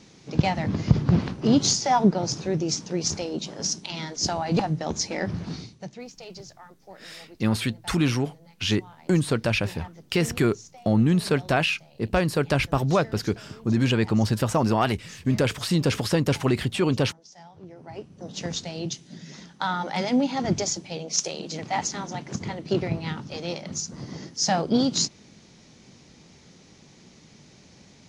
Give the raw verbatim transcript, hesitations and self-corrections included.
together. Each cell goes through these three stages, and so I do have builds here. The three stages are important. Et ensuite, tous les jours, j'ai une seule tâche à faire. Qu'est-ce que, en une seule tâche, et pas une seule tâche par boîte, parce que au début j'avais commencé de faire ça en disant allez, une tâche pour ci, une tâche pour ça, une tâche pour l'écriture, une tâche. Um, and then we have a dissipating stage, and if that sounds like it's kind of petering out, it is. So each